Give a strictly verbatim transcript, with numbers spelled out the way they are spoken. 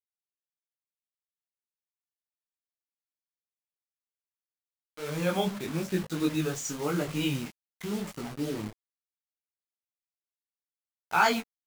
هي ممكن ممكن تبقى دي، بس بقول لك ايه، شوف الجون. ايوه